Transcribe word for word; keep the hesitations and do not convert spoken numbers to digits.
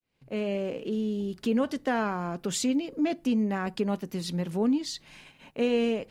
ε, η κοινότητα Τοσίνη με την α, κοινότητα της Μερβούνης. Ε,